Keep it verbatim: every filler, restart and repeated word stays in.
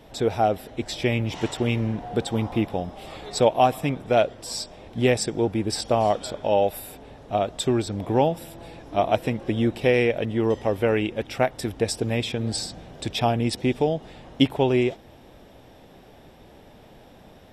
to have exchange between between people. So I think that, yes, it will be the start of uh, tourism growth. Uh, I think the U K and Europe are very attractive destinations to Chinese people. Equally,